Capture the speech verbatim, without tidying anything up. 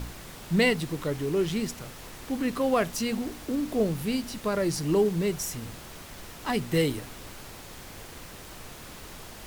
médico cardiologista, publicou o artigo Um Convite para a Slow Medicine. A ideia